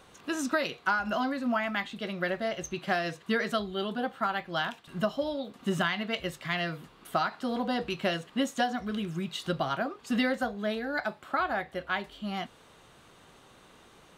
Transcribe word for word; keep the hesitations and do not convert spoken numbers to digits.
This is great. Um, the only reason why I'm actually getting rid of it is because there is a little bit of product left. The whole design of it is kind of fucked a little bit because this doesn't really reach the bottom. So there is a layer of product that I can't